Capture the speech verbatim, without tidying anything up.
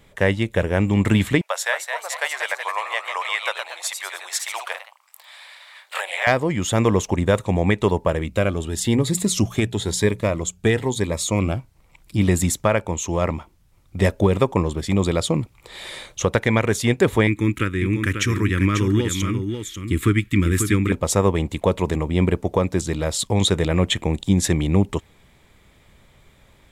calle cargando un rifle y paseaba por las calles de la colonia Glorieta del municipio de Huixquilucan. Renegado y usando la oscuridad como método para evitar a los vecinos, este sujeto se acerca a los perros de la zona y les dispara con su arma, de acuerdo con los vecinos de la zona. Su ataque más reciente fue en contra de un cachorro llamado Lawson, quien fue víctima de este hombre el pasado veinticuatro de noviembre, poco antes de las once de la noche con quince minutos.